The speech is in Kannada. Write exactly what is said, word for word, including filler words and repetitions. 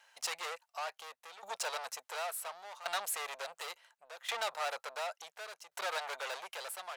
ಈಚೆಗೆ ಆಕೆ ತೆಲುಗು ಚಲನಚಿತ್ರ ಸಮ್ಮೋಹನಂ ಸೇರಿದಂತೆ ದಕ್ಷಿಣ ಭಾರತದ ಇತರ ಚಿತ್ರರಂಗಗಳಲ್ಲಿ ಕೆಲಸ ಮಾಡಿದ್ದಾರೆ.